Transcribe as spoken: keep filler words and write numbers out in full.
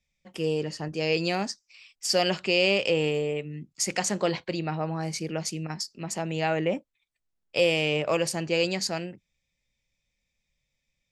que los santiagueños son los que eh, se casan con las primas, vamos a decirlo así, más, más amigable. Eh, o los santiagueños son